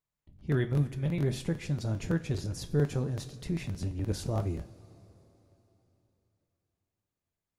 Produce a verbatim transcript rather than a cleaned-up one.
He removed many restrictions on churches and spiritual institutions in Yugoslavia.